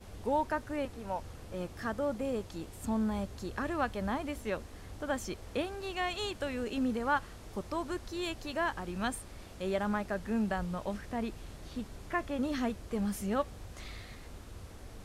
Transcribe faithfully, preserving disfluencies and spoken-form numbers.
合格駅も、えー、門出駅、そんな駅あるわけないですよ。ただし縁起がいいという意味では寿駅があります。えー、やらまいか軍団のお二人引っ掛けに入ってますよ。